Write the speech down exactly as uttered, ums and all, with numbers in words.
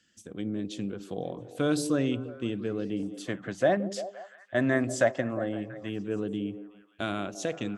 that we mentioned before. Firstly, the ability to present, and then secondly, the ability, uh, second,